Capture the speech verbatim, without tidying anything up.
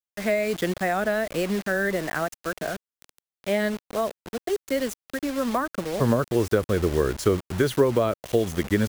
Jorge, Jun Toyota, Aiden Hurd, and Alex Berta. And, well, what they did is pretty remarkable. Remarkable is definitely the word. So this robot holds the Guinness